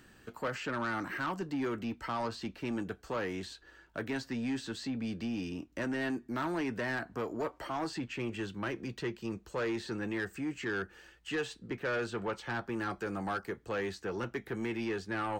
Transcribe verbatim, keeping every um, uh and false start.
A question around how the D O D policy came into place against the use of C B D, and then not only that, but what policy changes might be taking place in the near future just because of what's happening out there in the marketplace. The Olympic Committee is now